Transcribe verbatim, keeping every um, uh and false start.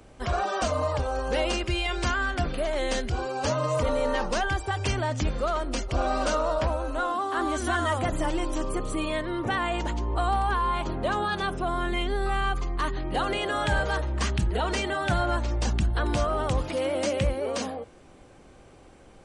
Baby, I'm not looking. Sina abuela sa kila jikoni. No, no, I'm just trying to get a little tipsy and vibe. Oh, I don't wanna fall in love. I don't need no lover. I don't need no lover. I'm okay.